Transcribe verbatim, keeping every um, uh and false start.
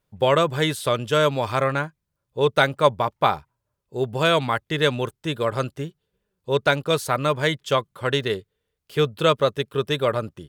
ବଡ଼ ଭାଇ ସଞ୍ଜୟ ମହାରଣା ଓ ତାଙ୍କ ବାପା ଉଭୟ ମାଟିରେ ମୂର୍ତ୍ତି ଗଢ଼ନ୍ତି ଓ ତାଙ୍କ ସାନ ଭାଇ ଚକ୍ ଖଡ଼ିରେ କ୍ଷୁଦ୍ର ପ୍ରତିକୃତି ଗଢ଼ନ୍ତି ।